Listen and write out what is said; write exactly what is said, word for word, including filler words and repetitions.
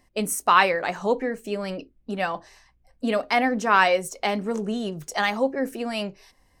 inspired. I hope you're feeling, you know, you know, energized and relieved. And I hope you're feeling